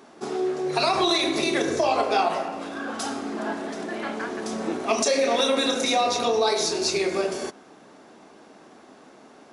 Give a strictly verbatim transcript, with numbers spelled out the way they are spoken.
And I believe Peter thought about it. I'm taking a little bit of theological license here, but